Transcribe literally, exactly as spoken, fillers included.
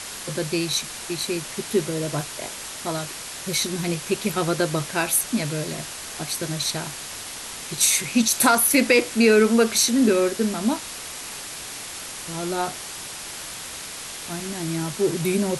O da değişik bir şey, kötü böyle bak de falan. Taşın hani teki havada bakarsın ya böyle baştan aşağı. Hiç hiç tasvip etmiyorum, bakışını gördüm ama valla aynen ya, bu düğün